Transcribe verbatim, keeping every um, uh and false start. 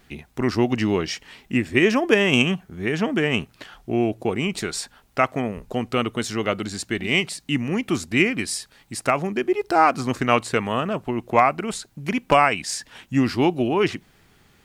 para o jogo de hoje. E vejam bem, hein? Vejam bem. O Corinthians está com, contando com esses jogadores experientes e muitos deles estavam debilitados no final de semana por quadros gripais. E o jogo hoje